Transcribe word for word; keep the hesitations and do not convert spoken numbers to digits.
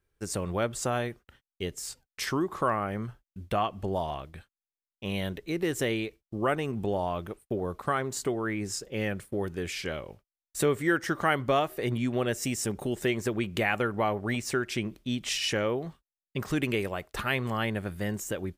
its own website. It's true crime dot blog, and it is a running blog for crime stories and for this show. So if you're a true crime buff and you want to see some cool things that we gathered while researching each show, including a like timeline of events that we